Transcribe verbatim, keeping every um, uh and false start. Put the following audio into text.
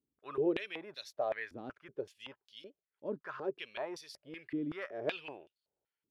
انہوں نے میری دستاویزات کی تصدیق کی اور کہا کہ میں اس اسکیم کے لیے اہل ہوں۔